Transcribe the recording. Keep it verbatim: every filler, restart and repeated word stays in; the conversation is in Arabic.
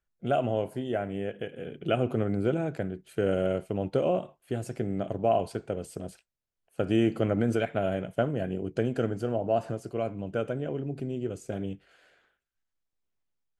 لا، ما هو في يعني القهوة اللي كنا بننزلها كانت في في منطقة فيها ساكن أربعة أو ستة بس مثلا. فدي كنا بننزل احنا هنا، فاهم يعني، والتانيين كانوا بينزلوا مع بعض ناس، كل واحد من منطقة تانية، واللي ممكن يجي بس يعني.